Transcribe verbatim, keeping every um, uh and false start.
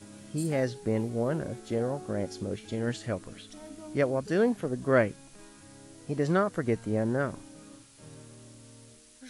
He has been one of General Grant's most generous helpers. Yet while doing for the great, he does not forget the unknown.